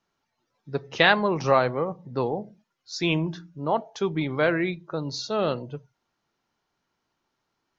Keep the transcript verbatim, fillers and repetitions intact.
The camel-driver, though, seemed not to be very concerned.